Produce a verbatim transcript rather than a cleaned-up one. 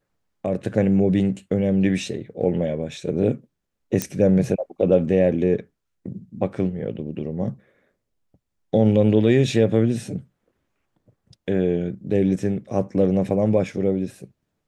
Artık hani mobbing önemli bir şey olmaya başladı. Eskiden mesela bu kadar değerli bakılmıyordu bu duruma. Ondan dolayı şey yapabilirsin. Ee, devletin hatlarına falan başvurabilirsin.